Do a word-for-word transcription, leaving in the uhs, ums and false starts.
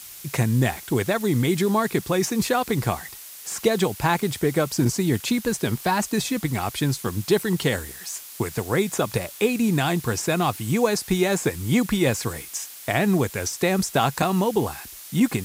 Connect with every major marketplace and shopping cart. Schedule package pickups and see your cheapest and fastest shipping options from different carriers. With rates up to eighty-nine percent off U S P S and U P S rates. And with the Stamps dot com mobile app, you can